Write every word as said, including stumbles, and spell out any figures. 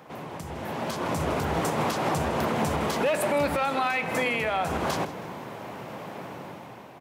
This booth, unlike the uh,